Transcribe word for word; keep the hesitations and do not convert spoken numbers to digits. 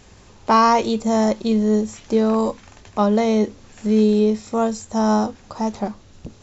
but it is still only the first quarter.